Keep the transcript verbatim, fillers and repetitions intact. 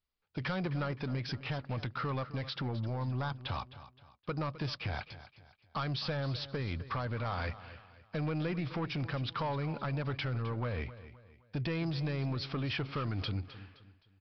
The kind of night that makes a cat want to curl up next to a warm laptop. But not this cat. I'm Sam Spade, Private Eye, and when Lady Fortune comes calling, I never turn her away. The dame's name was Felicia Firminton,